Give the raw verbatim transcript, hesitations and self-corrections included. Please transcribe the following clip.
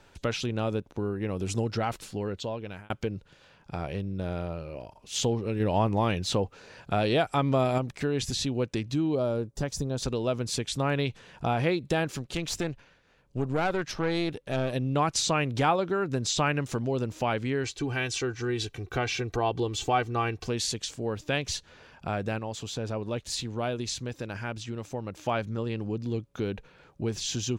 especially now that we're, you know, there's no draft floor. It's all going to happen uh, in uh, so you know online. So uh, yeah, I'm uh, I'm curious to see what they do. Uh, texting us at eleven six ninety. Uh, hey, Dan from Kingston. Would rather trade uh, and not sign Gallagher than sign him for more than five years. Two hand surgeries, a concussion problems, five nine, plays six four. Thanks. Uh, Dan also says, I would like to see Riley Smith in a Habs uniform at five million dollars. Would look good with Suzuki